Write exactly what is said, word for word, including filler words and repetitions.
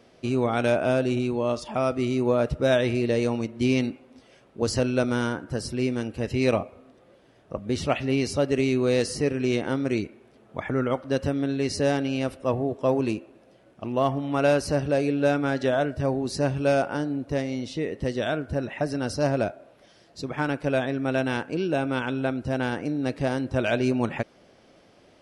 وعلى آله وأصحابه وأتباعه إلى يوم الدين وسلم تسليما كثيرا. رب اشرح لي صدري ويسر لي أمري واحلل عقدة من لساني يفقه قولي. اللهم لا سهل إلا ما جعلته سهلا، أنت إن شئت جعلت الحزن سهلا. سبحانك لا علم لنا إلا ما علمتنا إنك أنت العليم الحكيم.